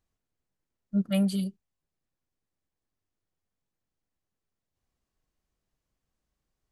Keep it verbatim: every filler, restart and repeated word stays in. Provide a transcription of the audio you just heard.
Entendi.